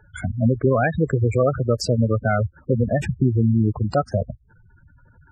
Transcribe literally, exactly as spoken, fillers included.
En ik wil eigenlijk ervoor zorgen dat zij met elkaar op een effectieve manier contact hebben.